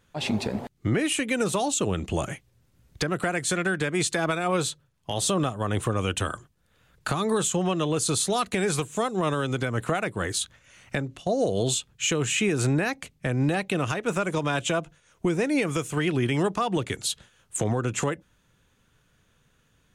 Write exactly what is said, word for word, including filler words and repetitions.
Washington. Michigan is also in play. Democratic Senator Debbie Stabenow is also not running for another term. Congresswoman Elissa Slotkin is the frontrunner in the Democratic race, and polls show she is neck and neck in a hypothetical matchup with any of the three leading Republicans. Former Detroit